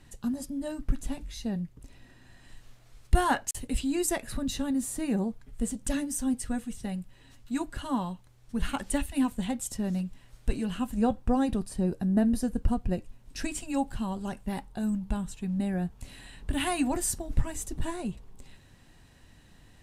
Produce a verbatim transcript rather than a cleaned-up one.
and there's no protection. But if you use X one Shine and Seal, there's a downside to everything. Your car will ha definitely have the heads turning, but you'll have the odd bride or two and members of the public treating your car like their own bathroom mirror. But hey, what a small price to pay.